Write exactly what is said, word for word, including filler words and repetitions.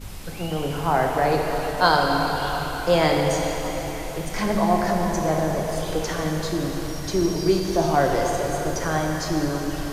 working really hard, right? Um, and it's kind of all coming together. It's the time to, to reap the harvest. It's the time to